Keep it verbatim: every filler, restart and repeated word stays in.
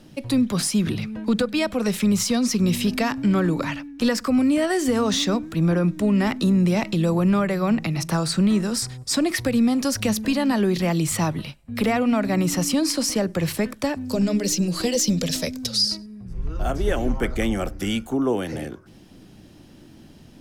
Proyecto imposible. Utopía por definición significa no lugar. Y las comunidades de Osho, primero en Puna, India, y luego en Oregon, en Estados Unidos, son experimentos que aspiran a lo irrealizable, crear una organización social perfecta con hombres y mujeres imperfectos. Había un pequeño artículo en el